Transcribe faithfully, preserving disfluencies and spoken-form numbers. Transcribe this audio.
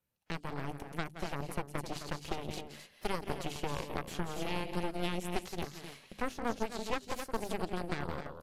Adelaide dwa tysiące dwadzieścia pięć, która będzie się przełożyła grudnia i stycznia. I proszę nam powiedzieć, jak to wszystko będzie wyglądało.